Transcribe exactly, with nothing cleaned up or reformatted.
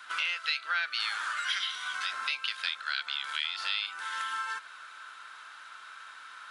If they grab you, I think if they grab you anyways, they